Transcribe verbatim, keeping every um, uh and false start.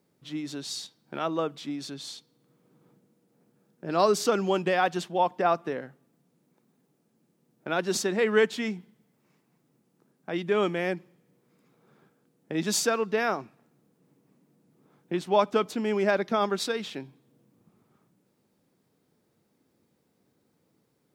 Jesus, and I love Jesus. And all of a sudden one day I just walked out there. And I just said, hey, Richie, how you doing, man? And he just settled down. He just walked up to me and we had a conversation.